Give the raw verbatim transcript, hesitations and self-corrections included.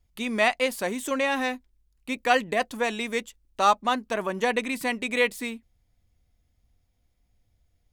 ਕੀ ਮੈਂ ਇਹ ਸਹੀ ਸੁਣਿਆ ਹੈ ਕਿ ਕੱਲ੍ਹ ਡੈਥ ਵੈਲੀ ਵਿੱਚ ਤਾਪਮਾਨ ਤਰਵੰਜਾ ਡਿਗਰੀ ਸੈਂਟੀਗ੍ਰੇਡ ਸੀ?